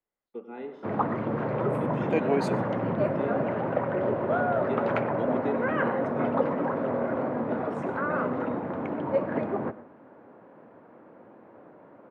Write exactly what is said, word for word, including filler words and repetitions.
Bereich der Größe.